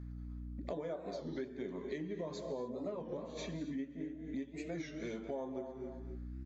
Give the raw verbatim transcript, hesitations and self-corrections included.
Ama yapmasını beklemiyorum. elli bas puanda ne yapar? Şimdi bir yetmiş beş puanlık